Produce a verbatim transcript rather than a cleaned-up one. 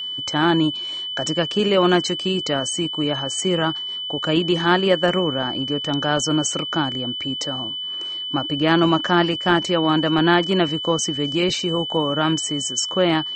mitaani katika kile wanachokiita siku ya hasira, kukaidi hali ya dharura iliyotangazwa na serikali ya mpito. Mapigano makali kati ya waandamanaji na vikosi vya jeshi huko Ramses Square